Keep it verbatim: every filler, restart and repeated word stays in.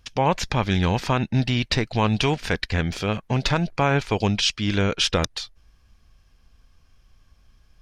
Sportpavillon fanden die Taekwondo-Wettkämpfe und Handball-Vorrundenspiele statt.